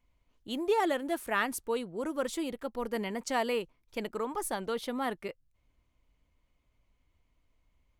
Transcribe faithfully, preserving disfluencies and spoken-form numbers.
இந்தியால இருந்து ஃபிரான்ஸ் போய் ஒரு வருஷம் இருக்க போறத நினைச்சாலே எனக்கு ரொம்ப சந்தோஷமா இருக்கு.